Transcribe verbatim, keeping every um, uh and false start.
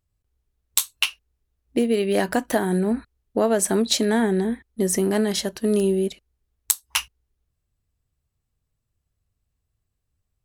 bibiri byakataano wabazamu kinaana nizinga na ashatu n'ibiri.